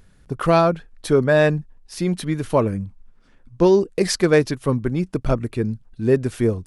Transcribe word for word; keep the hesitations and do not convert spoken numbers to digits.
The crowd, to a man, seemed to be the following. Bill, excavated from beneath the publican, led the field.